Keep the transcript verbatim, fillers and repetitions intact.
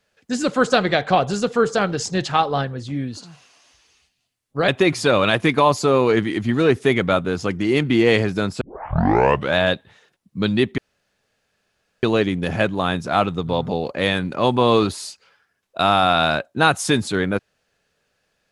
This is the first time it got caught. This is the first time the snitch hotline was used. Right? I think so. And I think also, if if you really think about this, like the N B A has done so at manipulating the headlines out of the bubble and almost uh, not censoring. That's